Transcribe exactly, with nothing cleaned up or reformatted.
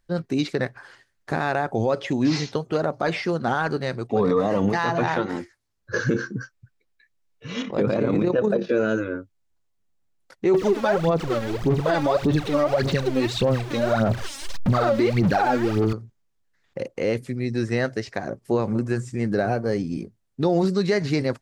gigantesca, né? Caraca, Hot Wheels, então tu era apaixonado, né, meu? Pô, Quando... eu era muito Caraca, apaixonado. Eu pode era crer. muito Eu curto, apaixonado mesmo. eu curto mais moto, meu amigo. Eu curto mais moto. Hoje eu tenho uma motinha do meu sonho, tem uma, uma B M W F mil e duzentos, cara. Porra, mil e duzentos cilindrada e... Não uso no dia a dia, né?